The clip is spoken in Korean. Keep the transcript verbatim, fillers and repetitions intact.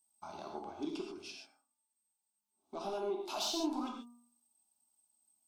아, 야곱아 이렇게 부르셔요. 하나님이 다시는 부르